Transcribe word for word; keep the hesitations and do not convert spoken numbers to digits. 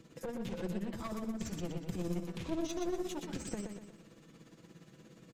önce ödülün alınması gerektiğini, konuşmaları çok kısa